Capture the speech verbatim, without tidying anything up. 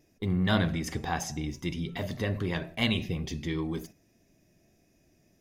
In none of these capacities did he evidently have anything to do with